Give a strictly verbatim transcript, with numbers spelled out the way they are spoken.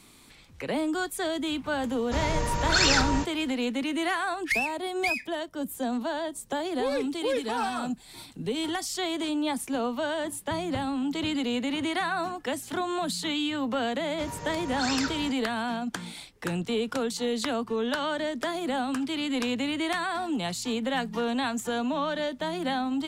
Crenguță de pădureț, tăiram, tiri-diri-diri-diram, tare mi-a plăcut să învăț, tăiram, tiri-diram, de la șei din Iaslovăț, tăiram, tiri-diri-diri-diram, că-s frumos și iubăreț, tăiram, tiri-diram, cânticul și jocul lor, tăiram, tiri-diri-diri-diram, ne-a și drag până am să mor, tăiram,